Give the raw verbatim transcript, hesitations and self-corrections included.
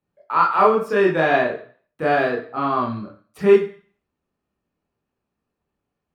I I would say that that, um, take